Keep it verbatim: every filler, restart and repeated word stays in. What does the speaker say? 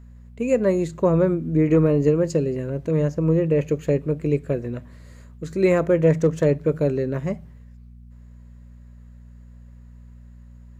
ठीक है ना। इसको हमें वीडियो मैनेजर में चले जाना, तो यहाँ से मुझे डेस्कटॉप साइट में क्लिक कर देना। उसके लिए यहाँ पर डेस्कटॉप साइट पर कर लेना है।